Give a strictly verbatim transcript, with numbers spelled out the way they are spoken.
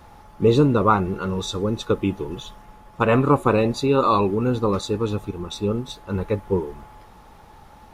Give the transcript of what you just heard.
Més endavant, en els següents capítols, farem referència a algunes de les seves afirmacions en aquest volum.